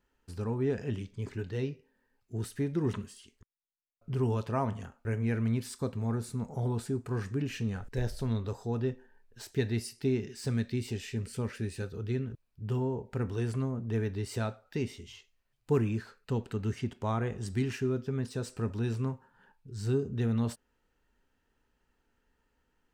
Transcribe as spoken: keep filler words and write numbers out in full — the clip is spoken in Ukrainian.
здоров'я літніх людей у співдружності. другого травня прем'єр-міністр Скотт Моррисон оголосив про збільшення тесту на доходи з п'ятдесят сім тисяч сімсот шістдесят один до приблизно дев'яносто тисяч. Поріг, тобто дохід пари, збільшуватиметься з приблизно з дев'яноста